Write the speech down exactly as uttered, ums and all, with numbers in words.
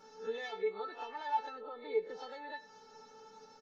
அப்படிங்கும்போது கமலஹாசனுக்கு வந்து எட்டு சதவீத